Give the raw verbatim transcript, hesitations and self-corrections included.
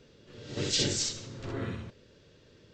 which is free.